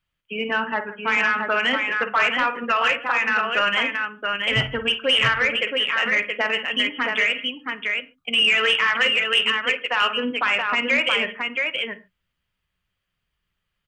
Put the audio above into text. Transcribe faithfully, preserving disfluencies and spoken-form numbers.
Do you know has a sign-on bonus? It's a five thousand dollars sign-on bonus, and it's a weekly average of under seventeen hundred, and a yearly average yearly average six thousand five hundred, and